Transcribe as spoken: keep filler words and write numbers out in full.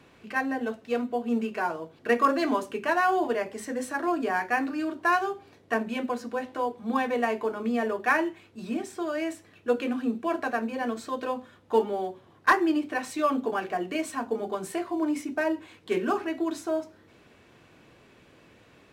en los tiempos indicados. Recordemos que cada obra que se desarrolla acá en Río Hurtado también, por supuesto, mueve la economía local, y eso es lo que nos importa también a nosotros como administración, como alcaldesa, como consejo municipal, que los recursos